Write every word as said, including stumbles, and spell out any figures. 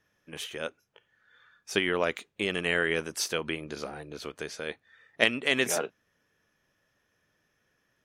finished yet. So you're like in an area that's still being designed, is what they say. And and it's it.